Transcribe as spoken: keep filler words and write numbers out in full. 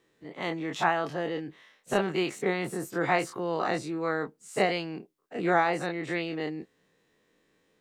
and your childhood and some of the experiences through high school as you were setting your eyes on your dream and